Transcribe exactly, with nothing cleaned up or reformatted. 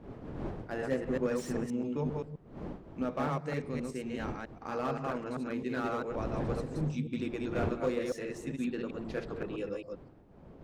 Ad esempio può essere un mutuo, una parte consegna all'altra una somma di denaro quadra o cose fungibili che dovranno poi essere restituite dopo un certo periodo.